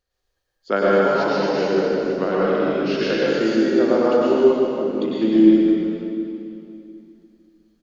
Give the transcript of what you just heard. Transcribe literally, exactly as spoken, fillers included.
Seine Forschungsschwerpunkte waren die irische Erzählliteratur und die Bildung.